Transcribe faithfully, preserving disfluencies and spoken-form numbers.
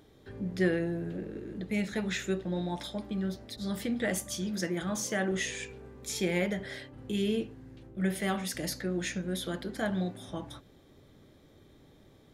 de, de pénétrer vos cheveux pendant au moins trente minutes dans un film plastique. Vous allez rincer à l'eau tiède et le faire jusqu'à ce que vos cheveux soient totalement propres.